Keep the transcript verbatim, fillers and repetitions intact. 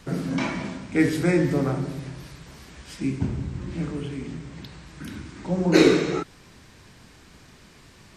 che sventola, sì, è così. Comunque